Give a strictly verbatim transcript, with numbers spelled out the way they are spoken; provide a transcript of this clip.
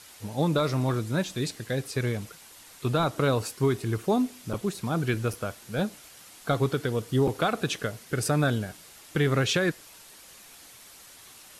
Он даже может знать, что есть какая-то си эр эм-ка. Туда отправился твой телефон, допустим, адрес доставки, да? Как вот эта вот его карточка персональная превращает